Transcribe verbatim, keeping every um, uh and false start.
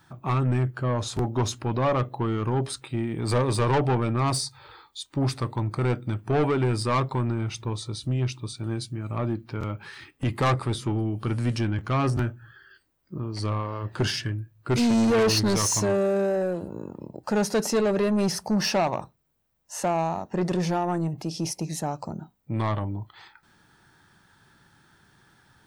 a ne kao svog gospodara koji je robski, za, za robove nas spušta konkretne povelje, zakone, što se smije, što se ne smije raditi i kakve su predviđene kazne za kršenje. kršenje I još nas e, kroz to cijelo vrijeme iskušava sa pridržavanjem tih istih zakona. Naravno.